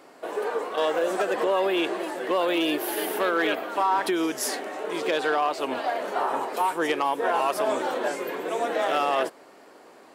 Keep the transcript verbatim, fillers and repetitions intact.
Oh, look at the glowy, glowy, furry dudes. These guys are awesome. Freaking awesome. Uh,